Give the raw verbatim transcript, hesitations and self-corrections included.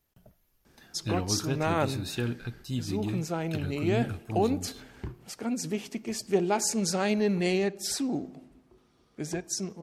Gott zu nahen. Wir suchen seine Nähe und, was ganz wichtig ist, wir lassen seine Nähe zu. Wir setzen